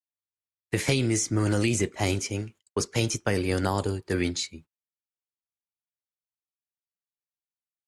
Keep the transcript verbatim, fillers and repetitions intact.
The famous Mona Lisa painting was painted by Leonardo da Vinci.